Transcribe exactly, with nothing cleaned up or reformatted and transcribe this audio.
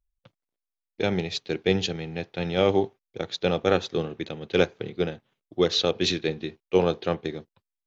Peaminister Benjamin Netanyahu peaks täna pärastlõunal pidama telefonikõne U S A presidendi Donald Trumpiga.